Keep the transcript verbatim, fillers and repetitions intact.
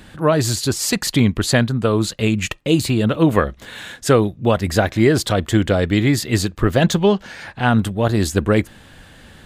It rises to sixteen percent in those aged eighty and over. So what exactly is type two diabetes? Is it preventable? And what is the breakthrough?